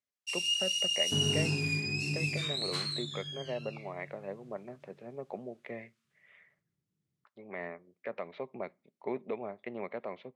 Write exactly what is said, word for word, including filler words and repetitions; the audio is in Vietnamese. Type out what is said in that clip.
trút hết tất cả những cái cái cái năng lượng tiêu cực nó ra bên ngoài cơ thể của mình á, thì thấy nó cũng ok. Nhưng mà cái tần suất mà của đúng rồi, cái nhưng mà cái tần suất